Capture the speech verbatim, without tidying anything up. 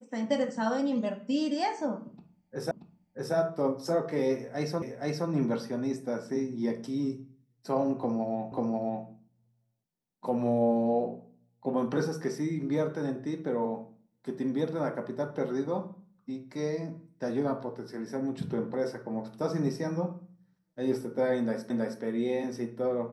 está interesado en invertir y eso. Exacto, solo que ahí son, ahí son inversionistas, ¿sí? Y aquí son como, como, como, como empresas que sí invierten en ti, pero que te invierten a capital perdido y que te ayudan a potencializar mucho tu empresa. Como estás iniciando, ellos te traen la, la experiencia y todo.